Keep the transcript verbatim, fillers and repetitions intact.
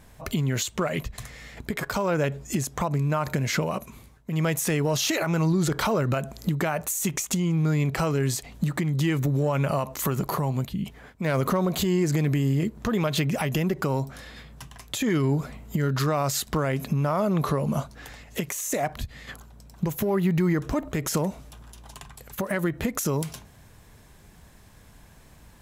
in your sprite. Pick a color that is probably not going to show up. And you might say, well, shit, I'm going to lose a color, but you've got sixteen million colors. You can give one up for the chroma key. Now, the chroma key is going to be pretty much identical to your draw sprite non-chroma, except before you do your put pixel, for every pixel,